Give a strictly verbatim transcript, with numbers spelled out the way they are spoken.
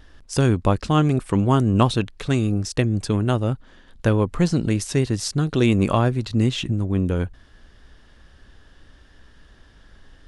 So, by climbing from one knotted, clinging stem to another, they were presently seated snugly in the ivied niche in the window.